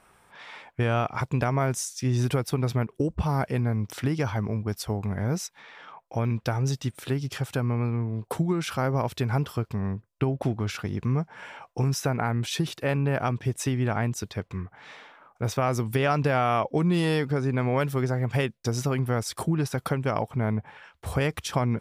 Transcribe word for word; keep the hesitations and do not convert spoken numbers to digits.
Wir hatten damals die Situation, dass mein Opa in ein Pflegeheim umgezogen ist. Und da haben sich die Pflegekräfte mit einem Kugelschreiber auf den Handrücken Doku geschrieben, um es dann am Schichtende am P C wieder einzutippen. Das war also während der Uni quasi in einem Moment, wo wir gesagt haben, hey, das ist doch irgendwas Cooles, da können wir auch ein Projekt schon